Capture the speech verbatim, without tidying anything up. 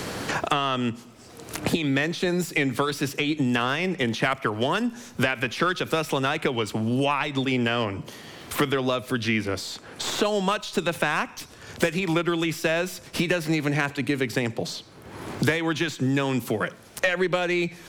Um, He mentions in verses eight and nine in chapter one that the church of Thessalonica was widely known for their love for Jesus. So much to the fact that he literally says he doesn't even have to give examples. They were just known for it. Everybody